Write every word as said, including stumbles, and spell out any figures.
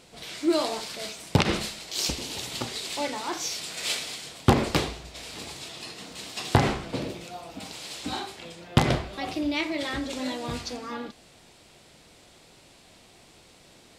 roll like this. Or not. I can never land it when I want to land.